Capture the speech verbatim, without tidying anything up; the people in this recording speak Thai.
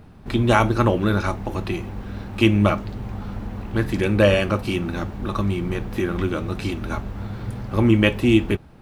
กินยาเป็นขนมเลยนะครับปกติกินแบบเม็ดสีแดงๆก็กินครับแล้วก็มีเม็ดสีเหลืองๆก็กินครับแล้วก็มีเม็ดที่เป็น